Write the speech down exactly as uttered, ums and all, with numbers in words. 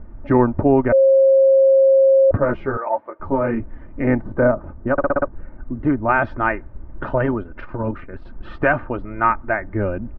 Jordan Poole got pressure off of Klay and Steph. Yep. Dude, last night, Klay was atrocious. Steph was not that good.